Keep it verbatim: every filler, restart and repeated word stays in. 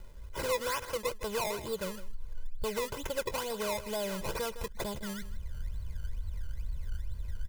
She did not forget the roll either, but went into the corner where it lay and stroked it gently.